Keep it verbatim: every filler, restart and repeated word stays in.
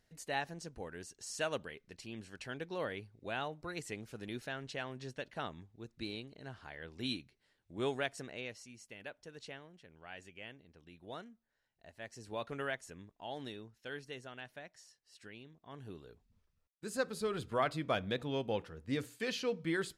Staff and supporters celebrate the team's return to glory while bracing for the newfound challenges that come with being in a higher league. Will Wrexham A F C stand up to the challenge and rise again into League One? F X is Welcome to Wrexham, all new, Thursdays on F X, stream on Hulu. This episode is brought to you by Michelob Ultra, the official beer sponsor